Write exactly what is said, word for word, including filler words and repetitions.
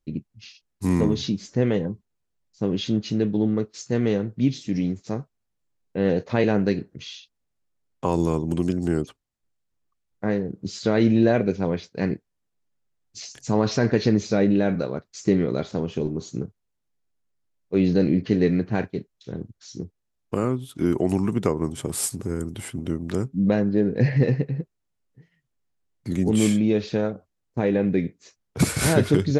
gitmiş. Hmm. Savaşı istemeyen, savaşın içinde bulunmak istemeyen bir sürü insan e, Tayland'a gitmiş. Allah Allah, bunu bilmiyordum. Aynen. İsrailliler de savaş, yani savaştan kaçan İsrailliler de var. İstemiyorlar savaş olmasını. O yüzden ülkelerini terk etmişler bu kısmı. Bayağı e, onurlu bir davranış aslında, yani düşündüğümde. Bence de. İlginç. Onurlu yaşa, Tayland'a git. Ha, çok güzel